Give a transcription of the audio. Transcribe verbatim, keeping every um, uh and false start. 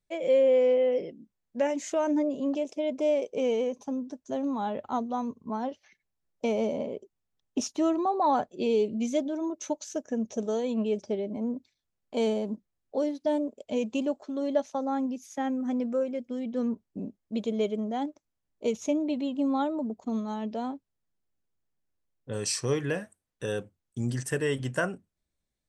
e, ben şu an hani İngiltere'de e, tanıdıklarım var, ablam var. E, istiyorum ama e, vize durumu çok sıkıntılı İngiltere'nin. E, O yüzden e, dil okuluyla falan gitsem hani böyle duydum birilerinden. E, senin bir bilgin var mı bu konularda? Ee, şöyle e, İngiltere'ye giden